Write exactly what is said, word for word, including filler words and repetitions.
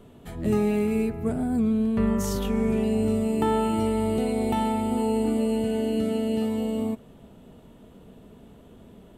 apron string.